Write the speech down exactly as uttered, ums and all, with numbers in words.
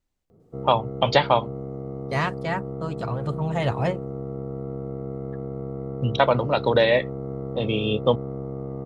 Không, ông chắc không? Chát chát, tôi chọn thì tôi không thay đổi. Ừ, đáp án đúng là câu D ấy. Tại vì tôm